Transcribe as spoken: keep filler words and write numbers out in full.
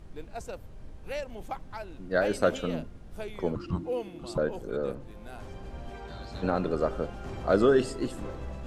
للأسف غير مفعل. Ja, ist halt schon komisch. Ne? Ist halt äh, eine andere Sache. Also ich, ich